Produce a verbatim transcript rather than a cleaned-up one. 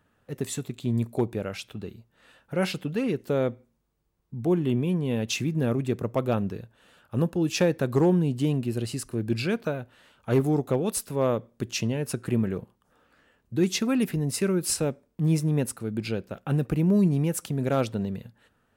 это все-таки не копия Russia Today. Russia Today – это более-менее очевидное орудие пропаганды. Оно получает огромные деньги из российского бюджета, а его руководство подчиняется Кремлю. Deutsche Welle финансируется не из немецкого бюджета, а напрямую немецкими гражданами.